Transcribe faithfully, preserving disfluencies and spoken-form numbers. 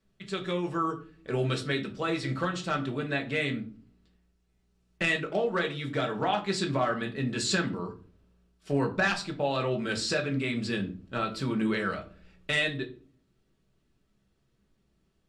He took over. It almost made the plays in crunch time to win that game. And already you've got a raucous environment in December for basketball at Ole Miss, seven games in uh, to a new era. And